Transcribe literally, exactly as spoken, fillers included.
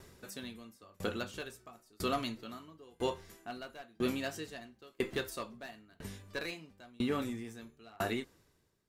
di console per lasciare spazio solamente un anno dopo all'Atari duemilaseicento, che piazzò ben trenta milioni di esemplari